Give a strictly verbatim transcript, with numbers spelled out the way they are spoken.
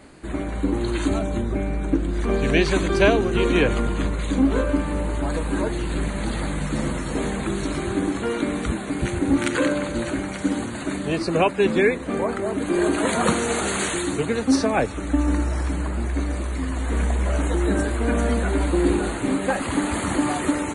You measure the tail? What do you do? Need some help there, Jerry? Look at its side.